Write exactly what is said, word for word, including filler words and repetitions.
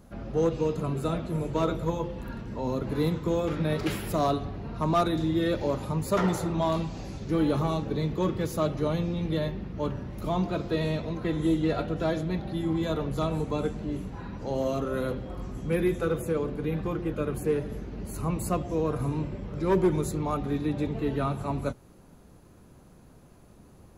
बहुत बहुत रमज़ान की मुबारक हो। और ग्रीन कोर ने इस साल हमारे लिए और हम सब मुसलमान जो यहाँ ग्रीन कोर के साथ ज्वाइनिंग हैं और काम करते हैं उनके लिए ये एडवर्टाइजमेंट की हुई है रमज़ान मुबारक की। और मेरी तरफ से और ग्रीन कोर की तरफ से हम सब को और हम जो भी मुसलमान रिलीजन के यहाँ काम करते